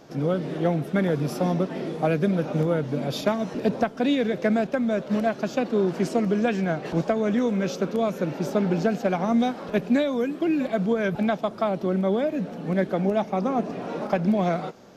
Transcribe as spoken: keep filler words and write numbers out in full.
نواب يوم ثمانية ديسمبر على ذمة نواب الشعب. التقرير كما تمت مناقشته في صلب اللجنة وتوا اليوم مش تتواصل في صلب الجلسة العامة، تناول كل أبواب النفقات والموارد. هناك ملاحظات قدموها